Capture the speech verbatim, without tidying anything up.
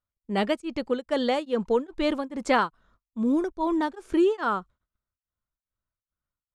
நகைச்சீட்டு குலுக்கல்ல என் பொண்ணு பேர் வந்துடுச்சா? மூணு பவுன் நகை ஃப்ரீயா?